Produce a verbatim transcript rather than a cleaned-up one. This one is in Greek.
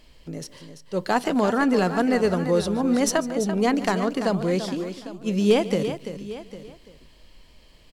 Το κάθε μωρό αντιλαμβάνεται τον κόσμο μέσα από μια ικανότητα που έχει ιδιαίτερη.